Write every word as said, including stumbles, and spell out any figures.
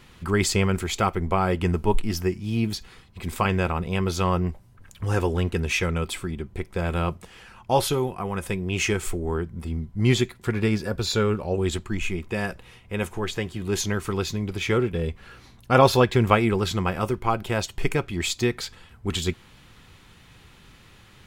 Gray Salmon for stopping by. Again, the book is The Eves. You can find that on Amazon. We'll have a link in the show notes for you to pick that up. Also, I want to thank Misha for the music for today's episode. Always appreciate that. And of course, thank you, listener, for listening to the show today. I'd also like to invite you to listen to my other podcast, Pick Up Your Sticks, which is a